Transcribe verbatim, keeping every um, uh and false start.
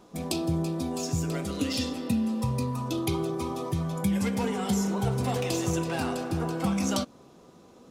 This is the revolution. Everybody asks, what the fuck is this about? What the fuck is up?